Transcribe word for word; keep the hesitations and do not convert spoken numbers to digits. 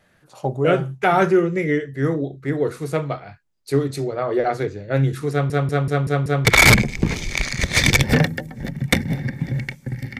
好贵啊。然后大家就是那个，比如我，比如我出三百，就就我拿我压岁钱，然后你出三三三三三三。